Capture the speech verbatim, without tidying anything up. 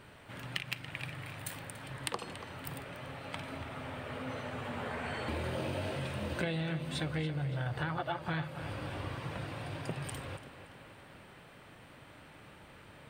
Ok em, sau khi mình tháo hết ốc ha,